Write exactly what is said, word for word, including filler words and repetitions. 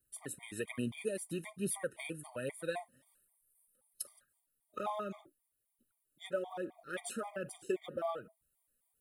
this music. I mean, do you guys, do you think you sort of paved the way for that? Um, you know, I, I try not to think about